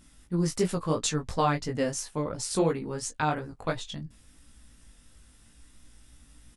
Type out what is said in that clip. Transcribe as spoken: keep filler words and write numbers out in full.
It was difficult to reply to this, for a sortie was out of the question.